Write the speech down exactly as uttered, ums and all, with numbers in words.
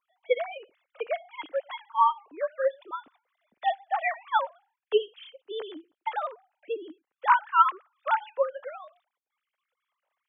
Today, to get ten percent off your first month, that's BetterHelp, H E L P dot com slash for the girls.